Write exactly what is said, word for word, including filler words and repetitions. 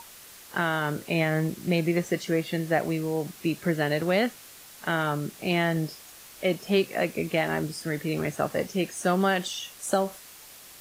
um, and maybe the situations that we will be presented with. Um, and it take, again, I'm just repeating myself. It takes so much self